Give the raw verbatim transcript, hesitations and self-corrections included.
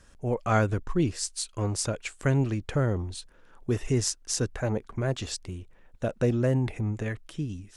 or are the priests on such friendly terms with his satanic majesty that they lend him their keys?